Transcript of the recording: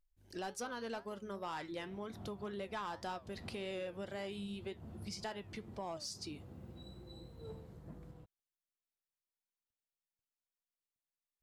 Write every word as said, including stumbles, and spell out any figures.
La zona della Cornovaglia è molto collegata perché vorrei ve- visitare più posti.